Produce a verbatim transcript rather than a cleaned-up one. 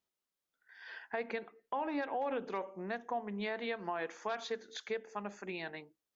Hy kin allegear oare drokten net kombinearje mei it foarsitterskip fan de feriening.